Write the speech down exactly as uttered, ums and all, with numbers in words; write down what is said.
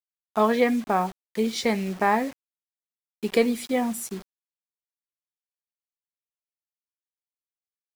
Orgiempa Richenbach est qualifié ainsi.